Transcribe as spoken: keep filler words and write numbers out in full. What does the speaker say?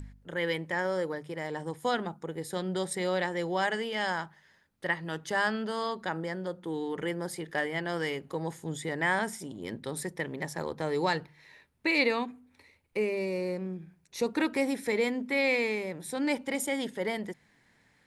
reventado de cualquiera de las dos formas, porque son doce horas de guardia, trasnochando, cambiando tu ritmo circadiano de cómo funcionás y entonces terminás agotado igual. Pero eh, yo creo que es diferente, son estreses diferentes.